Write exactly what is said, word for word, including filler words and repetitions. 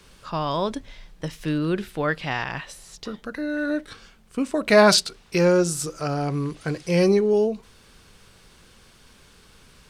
called the Food Forecast. Food Forecast is um, an annual